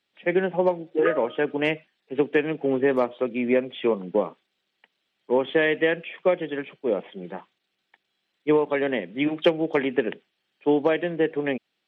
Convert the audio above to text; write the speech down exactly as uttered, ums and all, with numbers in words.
최근 서방 국가의 러시아군의 계속되는 공세에 맞서기 위한 지원과 러시아에 대한 추가 제재를 촉구해왔습니다. 이와 관련해 미국 정부 관리들은 조 바이든 대통령이